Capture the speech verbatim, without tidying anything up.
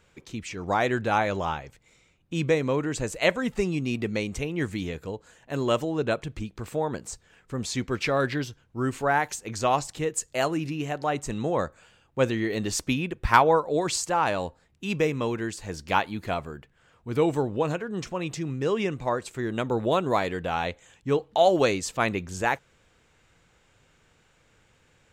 It keeps your ride or die alive. eBay Motors has everything you need to maintain your vehicle and level it up to peak performance. From superchargers, roof racks, exhaust kits, L E D headlights, and more. Whether you're into speed, power, or style, eBay Motors has got you covered. With over one hundred twenty-two million parts for your number one ride or die, you'll always find exact